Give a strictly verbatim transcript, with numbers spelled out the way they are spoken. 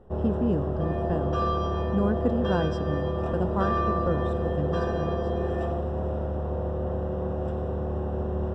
He reeled and fell, nor could he rise again, for the heart had burst within his breast.